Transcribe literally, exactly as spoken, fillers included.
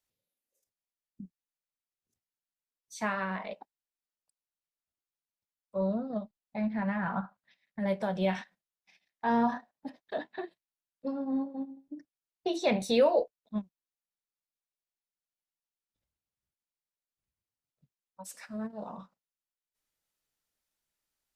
ใช่โอ้แป้งทาหน้าเหรออะไรต่อดีอะเอออืมที่เขียนคิ้วอืมมาสคาร่าเหรอ